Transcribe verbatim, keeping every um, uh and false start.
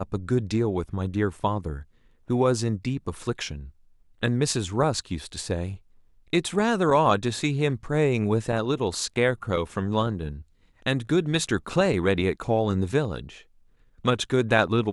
up a good deal with my dear father, who was in deep affliction, and Missus Rusk used to say, "It's rather odd to see him praying with that little scarecrow from London, and good Mister Clay ready at call in the village. Much good that little